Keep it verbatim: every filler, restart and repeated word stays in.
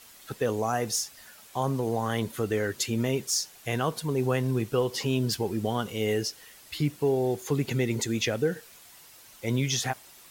put their lives on the line for their teammates. And ultimately, when we build teams, what we want is people fully committing to each other. And you just have